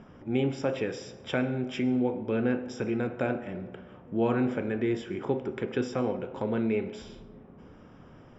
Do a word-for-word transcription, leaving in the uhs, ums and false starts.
names such as Chan Cheng Wah Bernard, Selena Tan and Warren Fernandez. We hope to capture some of the common names.